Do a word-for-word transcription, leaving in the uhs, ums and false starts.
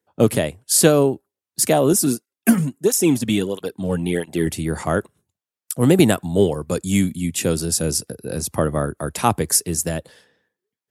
Okay, so Scala, this is this seems to be a little bit more near and dear to your heart, or maybe not more, but you you chose this as as part of our, our topics, is that